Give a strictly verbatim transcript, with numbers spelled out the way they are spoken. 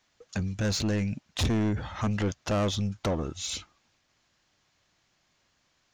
embezzling two hundred thousand dollars.